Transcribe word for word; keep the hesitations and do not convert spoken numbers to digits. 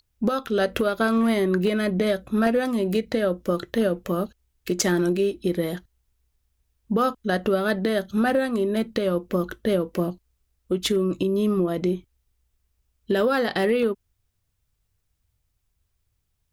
Bok latwak angwen gin adek ma rangigi te opok te opok kicanogi i rek. Bok latwak adek ma rangine te opok te opok ocung inyim wadi. Lawala aryo